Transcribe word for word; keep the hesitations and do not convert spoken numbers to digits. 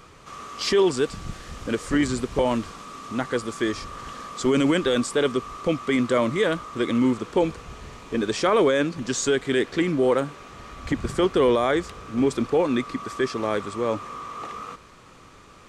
chills it, and it freezes the pond, knackers the fish. So in the winter, instead of the pump being down here, they can move the pump into the shallow end and just circulate clean water, keep the filter alive, and most importantly, keep the fish alive as well.